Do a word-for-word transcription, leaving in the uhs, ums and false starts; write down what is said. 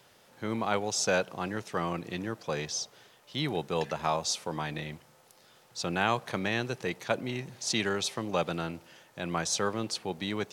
whom I will set on your throne in your place. He will build the house for my name. So now command that they cut me cedars from Lebanon, and my servants will be with